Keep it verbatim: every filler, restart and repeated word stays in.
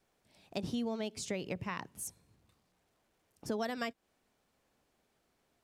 and he will make straight your paths. So what am I